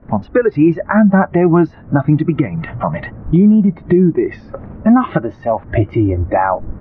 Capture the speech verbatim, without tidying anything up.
responsibilities and that there was nothing to be gained from it. You needed to do this. Enough of the self-pity and doubt.